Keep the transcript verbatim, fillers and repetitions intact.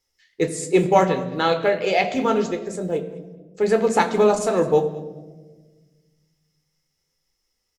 It's important না, কারণ এই একই মানুষ দেখতেছেন ভাই, ফর এক্সাম্পল সাকিব আল হাসান ওর বউ